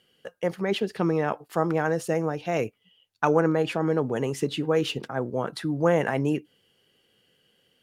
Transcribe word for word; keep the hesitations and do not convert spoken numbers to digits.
information was coming out from Giannis saying like, hey, I want to make sure I'm in a winning situation. I want to win. I need